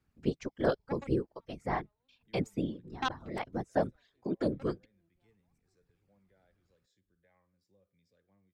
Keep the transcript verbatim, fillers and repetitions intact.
vì trục lợi câu view của kẻ gian. em xê nhà báo Lại Văn Sâm cũng từng vướng